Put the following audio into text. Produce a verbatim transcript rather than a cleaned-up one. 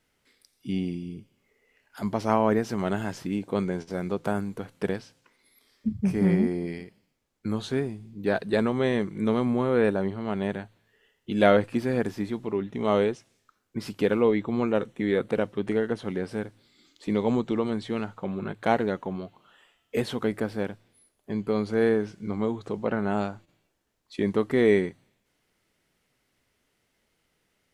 Y han pasado varias semanas así, condensando tanto estrés Ujú. que, no sé, ya, ya no me, no me mueve de la misma manera. Y la vez que hice ejercicio por última vez, ni siquiera lo vi como la actividad terapéutica que solía hacer, sino como tú lo mencionas, como una carga, como eso que hay que hacer. Entonces, no me gustó para nada. Siento que